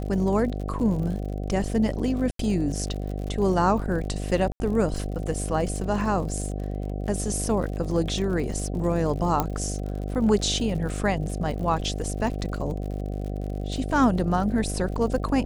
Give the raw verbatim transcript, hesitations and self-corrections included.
when Lord Coombe definitely refused to allow her to fit up the roof of the slice of a house as a sort of luxurious royal box from which she and her friends might watch the spectacle, she found among her circle of acquaintances